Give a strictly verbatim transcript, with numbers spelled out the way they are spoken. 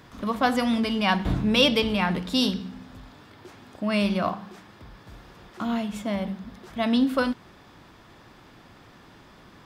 Eu vou fazer um delineado, meio delineado aqui, com ele, ó. Ai, sério. Pra mim foi...